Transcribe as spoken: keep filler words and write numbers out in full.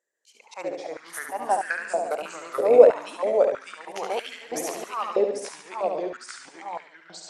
حلو استنى هو هو هو تلاقي بس في لبس في لبس